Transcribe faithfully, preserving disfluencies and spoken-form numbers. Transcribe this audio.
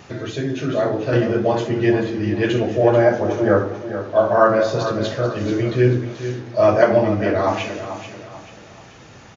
For signatures, I will tell you that once we get into the digital format, which we are, our R M S system is currently moving to, uh, that won't even be an option.